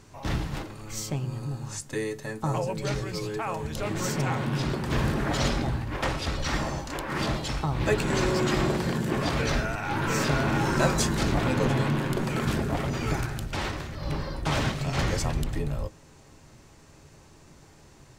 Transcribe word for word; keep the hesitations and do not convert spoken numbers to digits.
Say no more. Stay ten thousand years away. Town is under attack. Oh. Thank you. That's I'm gonna go to I guess I'm being out.